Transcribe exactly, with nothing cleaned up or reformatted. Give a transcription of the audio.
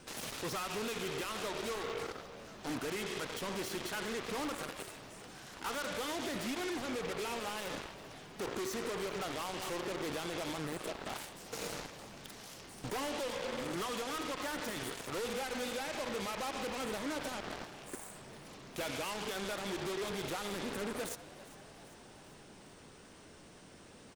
उस आधुनिक विज्ञान का उपयोग हम गरीब बच्चों की शिक्षा के लिए क्यों न करते? अगर गांव के जीवन में हमें बदलाव लाए तो किसी को भी अपना गांव छोड़कर के जाने का मन नहीं करता। गांव को, नौजवान को क्या चाहिए? रोजगार मिल जाए तो अपने माँ बाप के पास रहना चाहता है। क्या गांव के अंदर हम उद्योगों की जान नहीं खड़ी कर सकते?